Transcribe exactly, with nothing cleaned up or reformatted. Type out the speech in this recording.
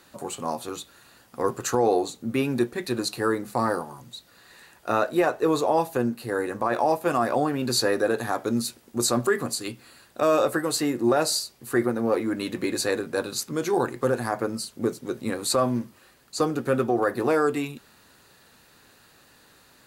enforcement officers or patrols being depicted as carrying firearms. Uh, yeah, it was often carried, and by often I only mean to say that it happens with some frequency. Uh, a frequency less frequent than what you would need to be to say that, that it's the majority, but it happens with, with you know, some, some dependable regularity.